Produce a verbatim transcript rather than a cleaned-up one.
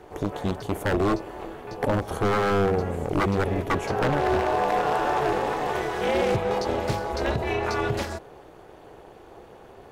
qui, qui, qu'il fallait contre euh, le meilleur buteur du championnat.